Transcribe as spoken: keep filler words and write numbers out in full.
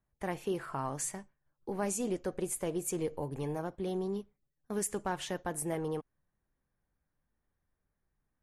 Трофей хаоса увозили то представители огненного племени, выступавшие под знаменем